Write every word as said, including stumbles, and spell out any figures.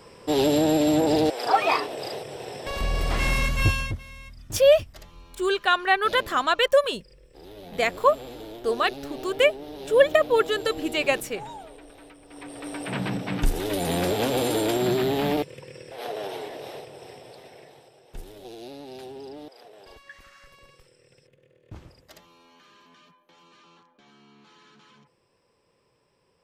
ছি, চুল কামড়ানোটা থামাবে তুমি? দেখো, তোমার থুতুতে চুলটা পর্যন্ত ভিজে গেছে।